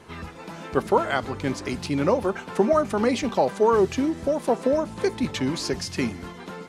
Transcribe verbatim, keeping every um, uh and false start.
Prefer applicants eighteen and over. For more information, call four oh two, four four four, five two one six.